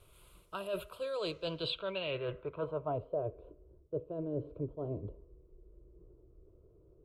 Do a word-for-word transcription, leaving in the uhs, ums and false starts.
I have clearly been discriminated because of my sex, the feminist complained.